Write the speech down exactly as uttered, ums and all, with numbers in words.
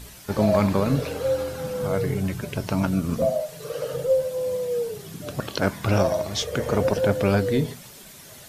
Assalamualaikum kawan-kawan, hari ini kedatangan portable, speaker portable lagi.